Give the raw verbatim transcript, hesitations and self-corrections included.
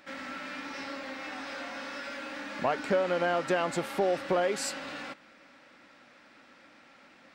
Mike Kerner now down to fourth place.